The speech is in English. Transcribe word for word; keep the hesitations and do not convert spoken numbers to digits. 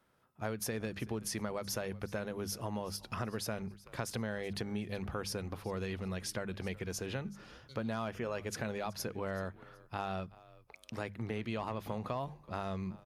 I would say that people would see my website, but then it was almost one hundred percent customary to meet in person before they even like started to make a decision. But now I feel like it's kind of the opposite, where uh, like maybe I'll have a phone call um,